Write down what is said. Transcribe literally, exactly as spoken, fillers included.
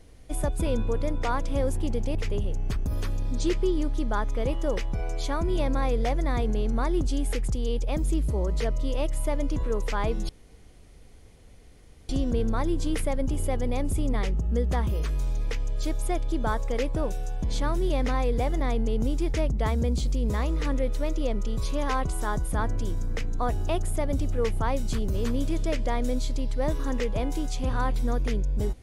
सबसे important part है उसकी डिटेल है। जीपीयू की बात करें तो Xiaomi M I eleven I में Mali जी sixty eight M C four जबकि x seventy Pro five G में Mali जी seventy seven M C nine मिलता है। चिपसेट की बात करें तो Xiaomi M I eleven I में MediaTek Dimensity nine twenty M T six eight seven seven T और x seventy Pro five G में MediaTek Dimensity twelve hundred M T six eight nine तीन मिलता है।